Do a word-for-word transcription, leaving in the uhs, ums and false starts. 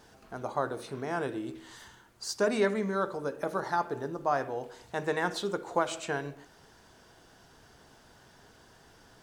and the heart of humanity. Study every miracle that ever happened in the Bible, and then answer the question,